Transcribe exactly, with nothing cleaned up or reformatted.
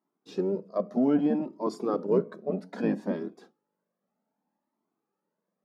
Apulien, Osnabrück und Krefeld.